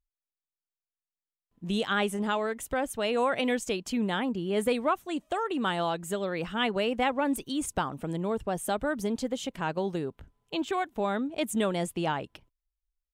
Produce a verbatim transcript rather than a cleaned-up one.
The Eisenhower Expressway, or Interstate two ninety, is a roughly thirty mile auxiliary highway that runs eastbound from the northwest suburbs into the Chicago Loop. In short form, it's known as the Ike.